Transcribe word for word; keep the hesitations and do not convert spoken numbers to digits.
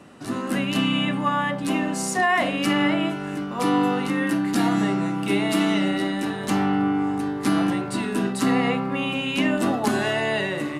Believe what you say, oh, you're coming again, coming to take me away.